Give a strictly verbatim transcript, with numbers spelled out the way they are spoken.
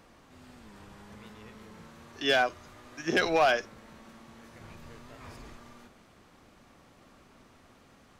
I mean, you hit me. Yeah. Did you hit what?